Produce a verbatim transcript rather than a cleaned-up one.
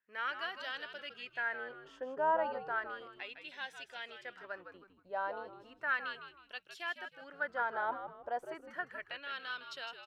नागा जानपदगीतानि शृङ्गारयुतानि ऐतिहासिकानि च भवन्ति, यानि गीतानि प्रख्यातपूर्वजानां प्रसिद्धघटनानां च